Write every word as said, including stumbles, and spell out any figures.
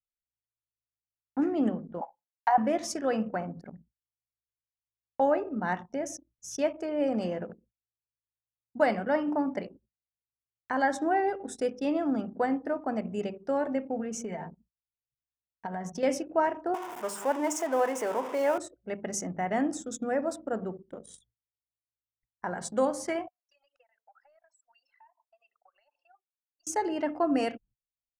Un minuto. A ver si lo encuentro. Hoy, martes siete de enero. Bueno, lo encontré. A las nueve usted tiene un encuentro con el director de publicidad. A las diez y cuarto, los fornecedores europeos le presentarán sus nuevos productos. A las doce, tiene que recoger a su hija en el colegio y salir a comer